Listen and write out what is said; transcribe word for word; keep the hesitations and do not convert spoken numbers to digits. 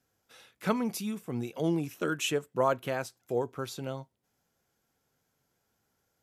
Coming to you from the only third shift broadcast for personnel,